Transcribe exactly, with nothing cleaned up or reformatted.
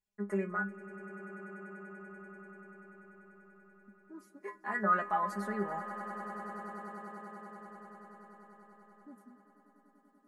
El clima. Ah, no, la pausa soy vos.